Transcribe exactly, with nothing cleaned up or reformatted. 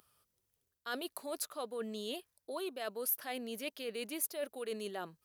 আমি খোঁজখবর নিয়ে ওই ব্যবস্থায় নিজেকে রেজিস্টার করে নিলাম।